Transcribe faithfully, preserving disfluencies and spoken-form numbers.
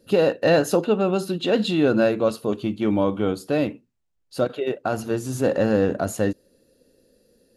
Que é, é- são problemas do dia a dia, né? Igual você falou que Gilmore Girls tem. Só que às vezes é, é, a série